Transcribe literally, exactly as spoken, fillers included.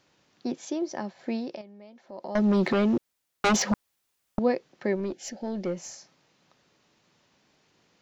its aims are free and meant for all migrant work permit holders